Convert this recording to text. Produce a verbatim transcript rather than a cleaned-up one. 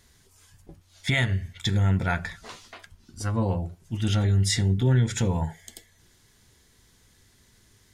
Wiem, czego nam brak! Zawołał, uderzając się dłonią w czoło.